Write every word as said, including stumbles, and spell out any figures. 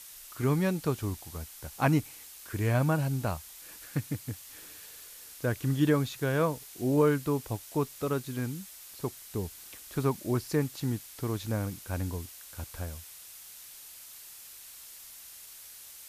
그러면 더 좋을 것 같다. 아니, 그래야만 한다. 자, 김기령 씨가요. 오월도 벚꽃 떨어지는 속도 초속 오 센티미터로 지나가는 것 같아요.